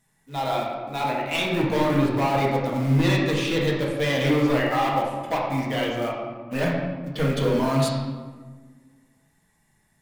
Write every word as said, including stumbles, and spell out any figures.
not a not an angry bone in his body, but the minute the shit hit the fan, he was like, I'm gonna fuck these guys up. Yeah? He turned into a monster.